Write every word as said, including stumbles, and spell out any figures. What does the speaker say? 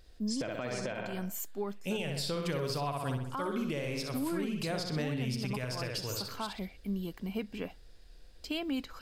step by step. And Sojo is offering thirty days of free guest amenities to guest X listeners.